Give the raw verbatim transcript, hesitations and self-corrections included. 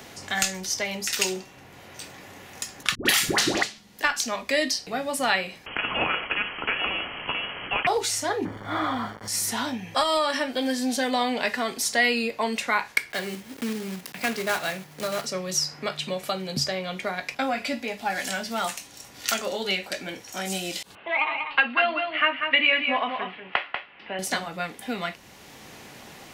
and stay in school. That's not good. Where was I? Oh, sun. Sun. Oh, I haven't done this in so long. I can't stay on track and mm, I can't do that though. No, that's always much more fun than staying on track. Oh, I could be a pirate now as well. I got all the equipment I need. I will, I will have, have videos more often. often. First, no, I won't. Who am I?